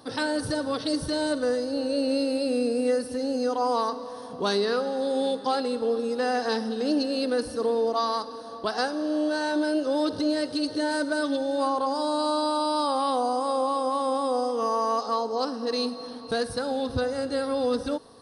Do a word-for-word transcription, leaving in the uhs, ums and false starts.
يحاسب حسابا يسيرا وينقلب إلى أهله مسرورا وأما من أوتي كتابه وراء ظهره فسوف يدعو ثبورا